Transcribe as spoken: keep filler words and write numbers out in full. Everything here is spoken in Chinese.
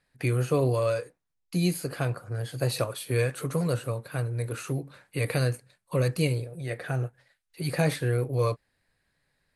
比如说我第一次看可能是在小学、初中的时候看的那个书，也看了，后来电影也看了。就一开始我